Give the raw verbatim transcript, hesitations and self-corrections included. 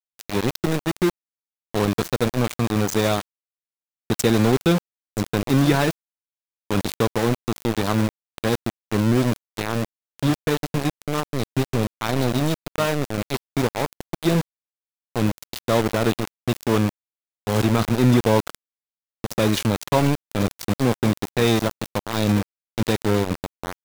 Richtung entwickelt. Und das hat dann immer schon so eine sehr spezielle Note, und dann Indie heißt. Und ich glaube, bei uns ist es so, wir haben relativ, wir mögen gern vielfältig Musik zu machen, jetzt nicht nur in einer Linie zu bleiben, sondern echt viel auszuprobieren. Und ich glaube, dadurch ist es nicht so ein, oh, die machen Indie-Rock, jetzt weiß ich schon, was kommt, sondern es ist immer, finde ich, hey, lass mich doch ein, entdecke und